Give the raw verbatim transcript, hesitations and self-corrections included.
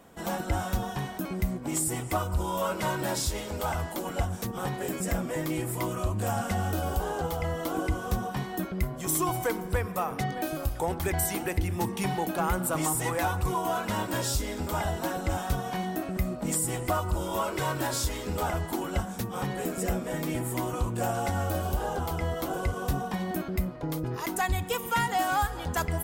Nisipokuona nashindwa kula, mapenzi yamenivuruga. Yusuf Mpemba, Complexible Kimo Kimo kaanza mambo yako. Nisipokuona nashindwa lala, nisipokuona nashindwa kula, mapenzi yamenivuruga. Hata nikifa leo nitakufa.